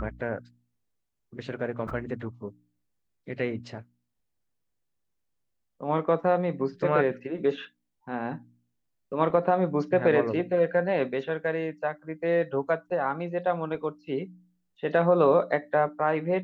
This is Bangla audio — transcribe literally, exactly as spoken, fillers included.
একটা বেসরকারি কোম্পানিতে ঢুকবো, এটাই ইচ্ছা। তোমার কথা আমি বুঝতে তোমার? পেরেছি বেশ। হ্যাঁ, তোমার কথা আমি বুঝতে হ্যাঁ, বলো। পেরেছি। তো এখানে বেসরকারি চাকরিতে ঢোকাচ্ছে আমি যেটা মনে করছি সেটা হলো একটা প্রাইভেট